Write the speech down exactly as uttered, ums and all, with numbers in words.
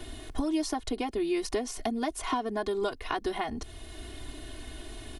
Pull yourself together, Eustace, and let's have another look at the hand.